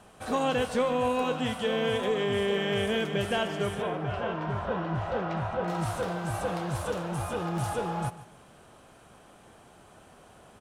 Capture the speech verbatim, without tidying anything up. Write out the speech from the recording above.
کار تو دیگه به دست و پا